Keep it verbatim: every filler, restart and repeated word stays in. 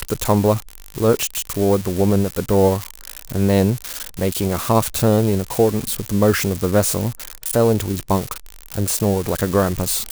the tumbler, lurched toward the woman at the door, and then, making a half-turn in accordance with the motion of the vessel, fell into his bunk and snored like a grampus.